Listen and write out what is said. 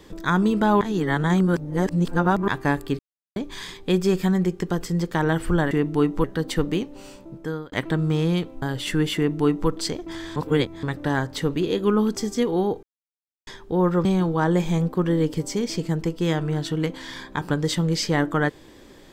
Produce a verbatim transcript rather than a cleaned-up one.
আমি বা রানাই নিকাবা আঁকাআঁকির। এই যে এখানে দেখতে পাচ্ছেন যে কালারফুল আর বই পড়ার ছবি, তো একটা মেয়ে শুয়ে শুয়ে বই পড়ছে একটা ছবি। এগুলো হচ্ছে যে ও ওর ওয়ালে হ্যাং করে রেখেছে, সেখান থেকে আমি আসলে আপনাদের সঙ্গে শেয়ার করা।